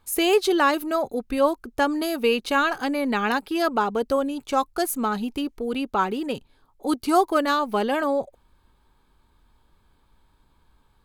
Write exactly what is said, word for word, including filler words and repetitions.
સેજ લાઇવનો ઉપયોગ તમને વેચાણ અને નાણાકીય બાબતોની ચોક્કસ માહિતી પૂરી પાડીને ઉદ્યોગોના વલણો